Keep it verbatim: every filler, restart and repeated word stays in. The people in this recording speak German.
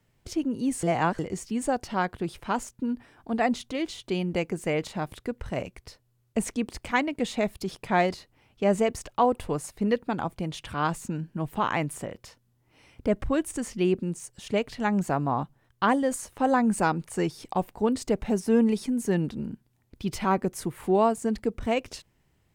In Israel ist dieser Tag durch Fasten und ein Stillstehen der Gesellschaft geprägt. Es gibt keine Geschäftigkeit, ja selbst Autos findet man auf den Straßen nur vereinzelt. Der Puls des Lebens schlägt langsamer, alles verlangsamt sich aufgrund der persönlichen Sünden. Die Tage zuvor sind geprägt